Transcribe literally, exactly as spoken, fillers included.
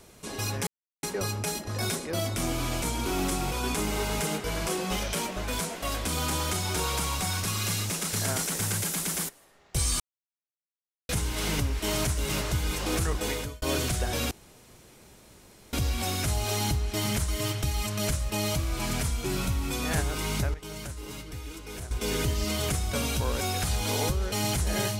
There we go. Down we go.